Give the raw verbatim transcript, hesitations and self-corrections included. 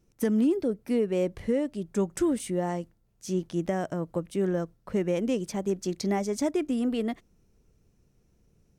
점린도 교배 벽이 족주슈아 지기다 어 겁줄로 괴변데 차딥직 지나셔 차딥디 임비는